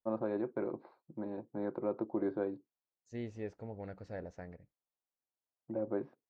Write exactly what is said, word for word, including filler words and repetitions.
no lo sabía yo, pero me, me dio otro dato curioso ahí. Sí, sí, es como una cosa de la sangre. Vea pues.